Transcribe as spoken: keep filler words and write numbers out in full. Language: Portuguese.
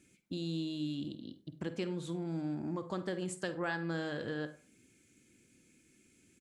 e, e para termos um, uma conta de Instagram uh,